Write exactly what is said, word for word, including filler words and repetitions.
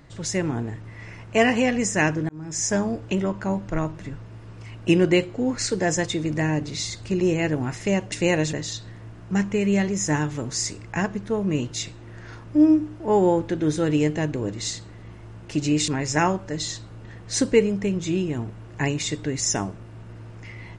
por semana. Era realizado na mansão em local próprio, e no decurso das atividades que lhe eram afetas, materializavam-se habitualmente um ou outro dos orientadores, que de mais altas superintendiam a instituição.